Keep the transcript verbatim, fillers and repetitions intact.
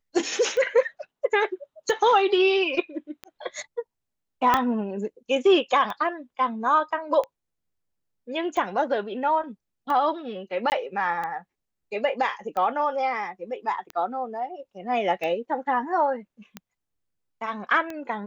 Thôi đi. Càng cái gì càng ăn càng no căng bụng, nhưng chẳng bao giờ bị nôn. Không, cái bậy mà cái bậy bạ thì có nôn nha, cái bậy bạ thì có nôn đấy. Cái này là cái trong sáng thôi. Càng ăn càng